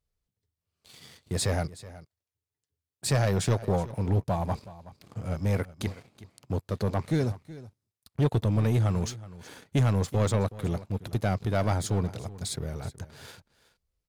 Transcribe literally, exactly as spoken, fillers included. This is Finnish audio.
Ja sehän, sehän jos joku on, on lupaava ö, merkki, mutta tota, kyllä, joku tommonen ihanuus, ihanuus voisi olla kyllä, mutta pitää, pitää vähän suunnitella tässä vielä, että